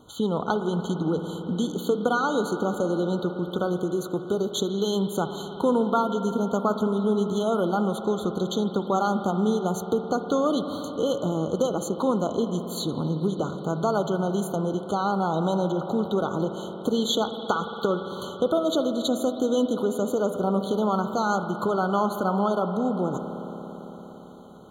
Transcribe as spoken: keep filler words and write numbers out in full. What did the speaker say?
fino al ventidue di febbraio. Si tratta dell'evento culturale tedesco per eccellenza, con un budget di trentaquattro milioni di euro e l'anno scorso trecentoquarantamila spettatori, e, eh, ed è la seconda edizione guidata dalla giornalista americana e manager culturale Trisha Tuttle. E poi invece alle diciassette e venti questa sera sgranocchieremo Anacardi con la nostra Moira Bubola.